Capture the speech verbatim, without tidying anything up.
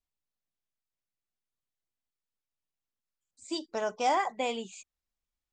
Sí, pero queda delicioso.